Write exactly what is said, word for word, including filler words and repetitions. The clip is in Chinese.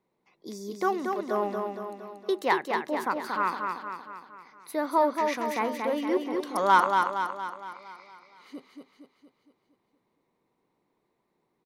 一动不动，一点儿都不反抗，最后只剩下一堆鱼骨头了。